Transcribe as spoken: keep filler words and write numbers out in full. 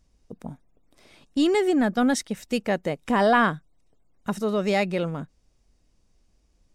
το πω. Είναι δυνατόν να σκεφτήκατε καλά αυτό το διάγγελμα